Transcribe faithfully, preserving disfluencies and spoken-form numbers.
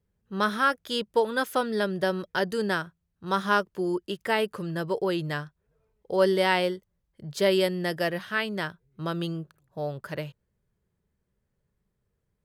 ꯃꯍꯥꯛꯀꯤ ꯄꯣꯛꯅꯐꯝ ꯂꯝꯗꯝ ꯑꯗꯨꯅ ꯃꯍꯥꯛꯄꯨ ꯏꯀꯥꯏ ꯈꯨꯝꯅꯕ ꯑꯣꯏꯅ ꯑꯣꯂꯥꯏꯜ ꯖꯌꯟꯅꯒꯔ ꯍꯥꯏꯅ ꯃꯃꯤꯡ ꯍꯣꯡꯈꯔꯦ꯫